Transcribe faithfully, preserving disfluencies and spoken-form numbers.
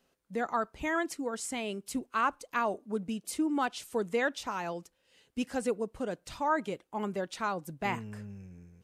There are parents who are saying to opt out would be too much for their child because it would put a target on their child's back. Mm.